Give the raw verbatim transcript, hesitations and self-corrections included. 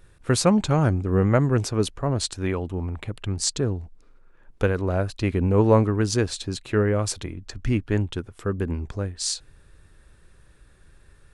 For some time the remembrance of his promise to the old woman kept him still, but at last he could no longer resist his curiosity to peep into the forbidden place.